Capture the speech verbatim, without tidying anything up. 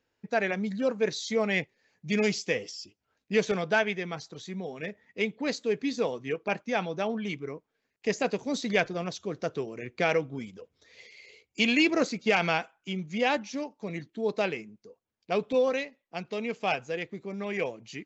diventare la miglior versione di noi stessi. Io sono Davide Mastrosimone e in questo episodio partiamo da un libro che è stato consigliato da un ascoltatore, il caro Guido. Il libro si chiama In viaggio con il tuo talento. L'autore, Antonio Fazzari, è qui con noi oggi